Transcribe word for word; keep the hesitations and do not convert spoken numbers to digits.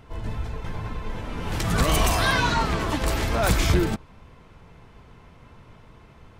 That should